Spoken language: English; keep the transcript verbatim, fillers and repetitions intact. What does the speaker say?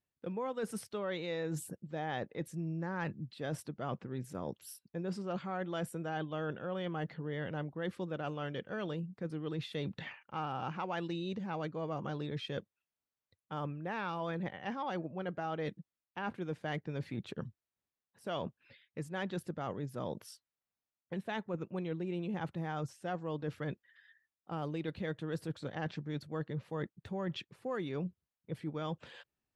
The moral of the story is that it's not just about the results. And this was a hard lesson that I learned early in my career. And I'm grateful that I learned it early because it really shaped uh, how I lead, how I go about my leadership um, now, and how I went about it after the fact in the future. So it's not just about results. In fact, when you're leading, you have to have several different uh, leader characteristics or attributes working for towards for you, if you will.